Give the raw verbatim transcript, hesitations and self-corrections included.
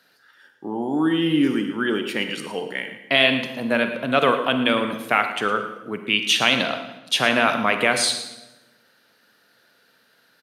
really, really changes the whole game. And and then another unknown factor would be China. China, my guess,